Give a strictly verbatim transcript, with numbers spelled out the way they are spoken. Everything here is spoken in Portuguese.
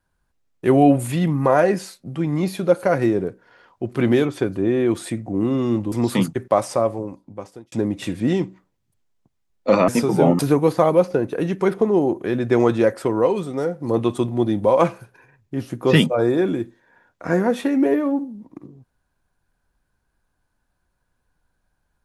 Eu ouvi mais do início da carreira. O primeiro C D, o segundo, as músicas Sim. que passavam bastante na M T V, Aham, tempo essas eu, bom. essas eu gostava bastante. Aí depois, quando ele deu uma de Axl Rose, né? Mandou todo mundo embora e ficou Sim. só ele. Aí eu achei meio.